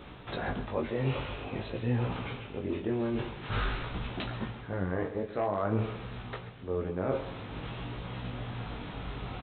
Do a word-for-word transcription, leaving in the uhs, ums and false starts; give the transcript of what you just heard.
Do I have it plugged in? Yes, I do. What are you doing? Alright, it's on. Loading up.